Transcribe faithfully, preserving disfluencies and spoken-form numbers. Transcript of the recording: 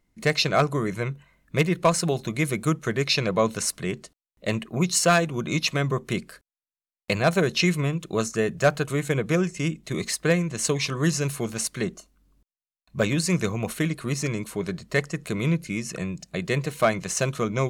detection algorithm made it possible to give a good prediction about the split and which side would each member pick. Another achievement was the data-driven ability to explain the social reason for the split. By using the homophilic reasoning for the detected communities and identifying the central node